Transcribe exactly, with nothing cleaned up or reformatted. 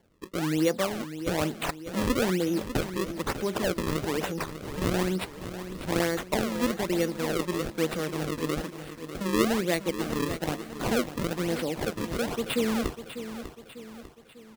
enable one only support organisations and whereas everybody involved in the sports organisation really recognise that health is also the change.